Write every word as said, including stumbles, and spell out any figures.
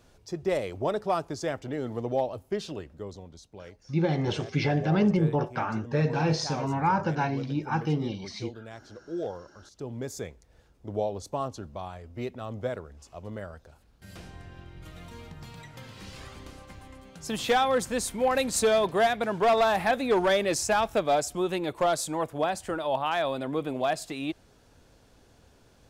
Today, one o'clock this afternoon, when the wall officially goes on display. Divenne sufficientemente importante da essere onorata dagli ateniesi. The wall is sponsored by Vietnam Veterans of America. Some showers this morning, so grab an umbrella. Heavier rain is south of us, moving across northwestern Ohio, and they're moving west to east.